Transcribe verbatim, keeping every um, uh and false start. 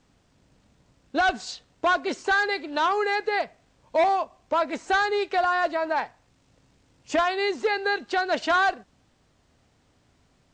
लफ्ज पाकिस्तान एक नाउन है ते ओ पाकिस्तानी कहलाया जाता है। चाइनीज के अंदर चंद अशार